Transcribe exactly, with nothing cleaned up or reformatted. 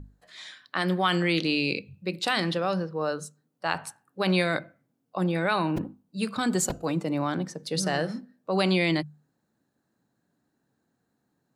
And one really big challenge about it was that when you're on your own, you can't disappoint anyone except yourself. Mm-hmm. But when you're in a